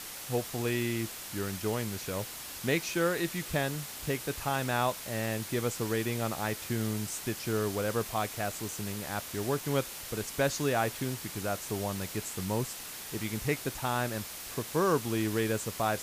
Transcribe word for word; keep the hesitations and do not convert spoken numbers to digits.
hopefully you're enjoying the show. Make sure, if you can, take the time out and give us a rating on iTunes, Stitcher, whatever podcast listening app you're working with, but especially iTunes because that's the one that gets the most. If you can take the time and preferably rate us a five